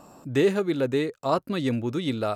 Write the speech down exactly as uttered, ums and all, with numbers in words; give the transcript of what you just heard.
ದೇಹವಿಲ್ಲದೆ ಆತ್ಮ ಎಂಬುದು ಇಲ್ಲ.